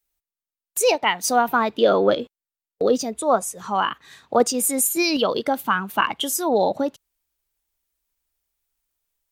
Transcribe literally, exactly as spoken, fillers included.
自己的感受要放在第二位。我以前做的时候啊，我其实是有一个方法，就是我会